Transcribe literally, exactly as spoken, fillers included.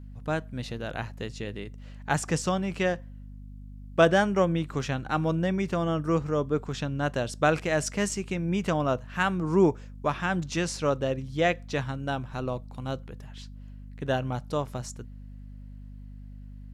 صحبت میشه در عهد جدید از کسانی که بدن را میکشند اما نمیتوانند روح را بکشند. نترس، بلکه از کسی که میتواند هم روح و هم جسم را در یک جهنم هلاک کند بترس. که در متی فصل